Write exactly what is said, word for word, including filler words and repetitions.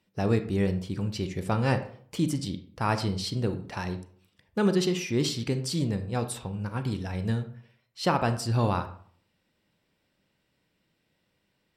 来为别人提供解决方案，替自己搭建新的舞台。那么这些学习跟技能要从哪里来呢？下班之后啊，